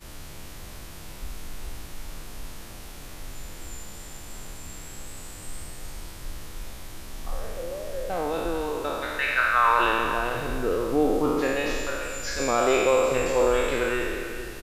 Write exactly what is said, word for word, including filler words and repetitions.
वो कुछ मालिक और